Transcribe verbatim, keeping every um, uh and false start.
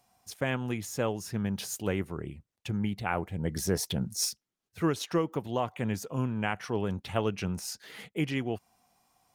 His family sells him into slavery to mete out an existence. Through a stroke of luck and his own natural intelligence, A J will